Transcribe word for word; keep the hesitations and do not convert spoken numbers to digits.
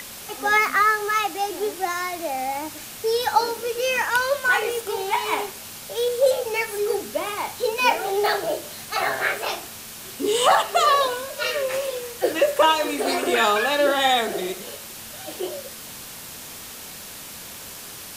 But um, my baby brother, he over there, oh my God. He, he never knew back. He never knew me. I don't want to. This Kylie video, let her have it.